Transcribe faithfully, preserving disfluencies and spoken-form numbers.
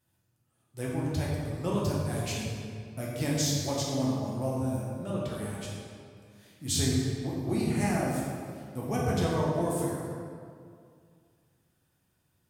They want to take militant action against what's going on rather than military action. You see, we have the weapons of our warfare